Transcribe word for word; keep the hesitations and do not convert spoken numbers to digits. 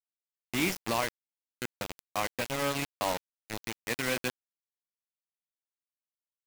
These large systems are generally called multi-iterative